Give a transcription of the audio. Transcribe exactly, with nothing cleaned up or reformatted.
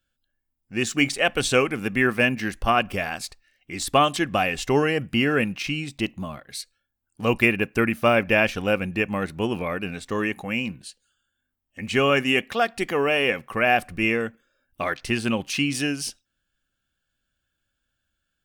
This week's episode of the Beer Vengers podcast is sponsored by Astoria Beer and Cheese Ditmars, located at thirty-five eleven Ditmars Boulevard in Astoria, Queens. Enjoy the eclectic array of craft beer, artisanal cheeses,